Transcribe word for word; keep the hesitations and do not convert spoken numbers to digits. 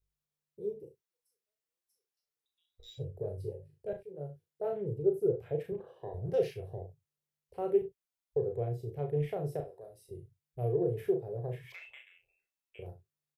你得很关键。但是呢，当你这个字排成行的时候，它跟后的关系，它跟上下的关系啊，如果你竖排的话是，是吧？